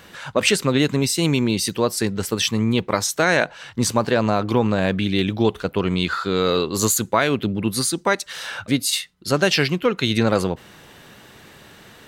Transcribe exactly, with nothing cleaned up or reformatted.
Вообще с многодетными семьями ситуация достаточно непростая, несмотря на огромное обилие льгот, которыми их засыпают и будут засыпать. Ведь задача же не только единоразово